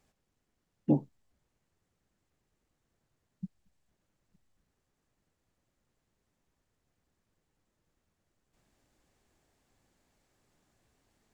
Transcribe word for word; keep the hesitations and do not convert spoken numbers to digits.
Donc,